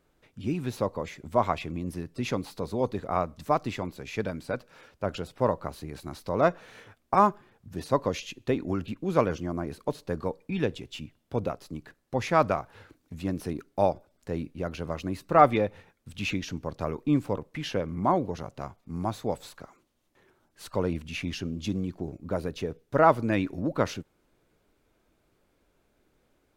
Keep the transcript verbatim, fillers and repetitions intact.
Jej wysokość waha się między tysiąc sto złotych a dwa tysiące siedemset, także sporo kasy jest na stole, a wysokość tej ulgi uzależniona jest od tego, ile dzieci podatnik posiada. Więcej o tej jakże ważnej sprawie w dzisiejszym portalu Infor pisze Małgorzata Masłowska. Z kolei w dzisiejszym dzienniku Gazecie Prawnej Łukasz